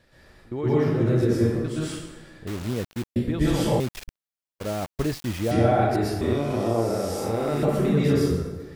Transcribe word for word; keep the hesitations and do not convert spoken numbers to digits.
E hoje, hoje grandes exemplos, eu vim aqui pessoalmente para prestigiar esse tema, a frieza